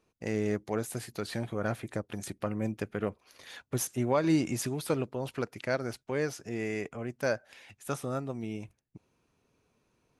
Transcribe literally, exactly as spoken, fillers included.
eh, por esta situación geográfica principalmente, pero pues igual y, y si gusta lo podemos platicar después. Eh, ahorita está sonando mi